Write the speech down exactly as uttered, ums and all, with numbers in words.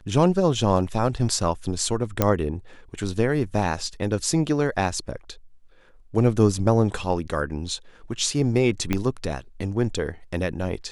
Jean Valjean found himself in a sort of garden which was very vast and of singular aspect, one of those melancholy gardens which seem made to be looked at in winter and at night.